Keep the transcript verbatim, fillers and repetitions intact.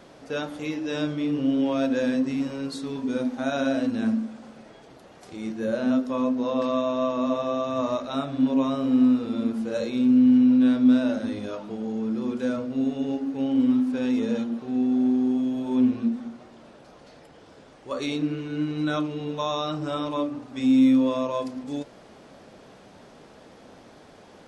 يتخذ من ولد سبحانه إذا قضى أمرا فإنما يقول له كن فيكون وإن الله ربي وربكم